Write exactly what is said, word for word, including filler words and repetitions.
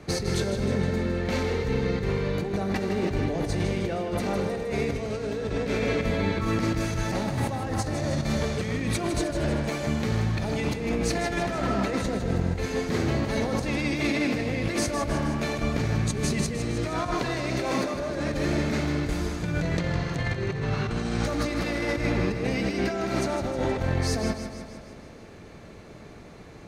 色出孤單的我只有嘆唏噓。快車雨中追，但願停車跟你追。但我知你的心盡是情感的禁區。今天的你已跟走心。